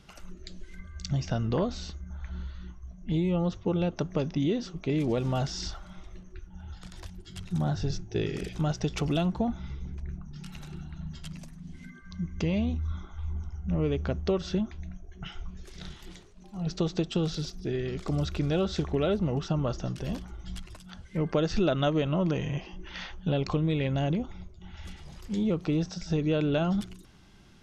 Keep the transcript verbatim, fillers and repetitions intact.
Ahí están dos. Y vamos por la etapa diez. Ok, igual más. Más este. Más techo blanco. Ok. nueve de catorce. Estos techos este, como esquineros circulares me gustan bastante, ¿eh? Me parece la nave, ¿no? De el halcón milenario. Y ok, esta sería la